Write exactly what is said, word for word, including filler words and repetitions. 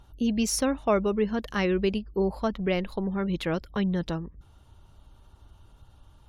ই বিশ্বৰ সৰ্ববৃহৎ আয়ুৰ্বেদিক ঔষধ ব্ৰেণ্ডসমূহৰ ভিতৰত অন্যতম।